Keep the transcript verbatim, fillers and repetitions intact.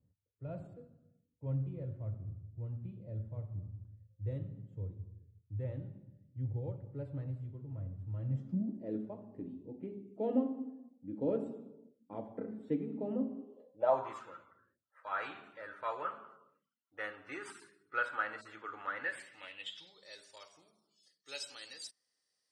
plus twenty alpha two, twenty alpha two, then sorry, then you got plus minus equal to minus, minus two alpha three, okay, comma, because after second comma, now this one, five alpha one, then this plus minus is equal to minus, minus two alpha two, plus minus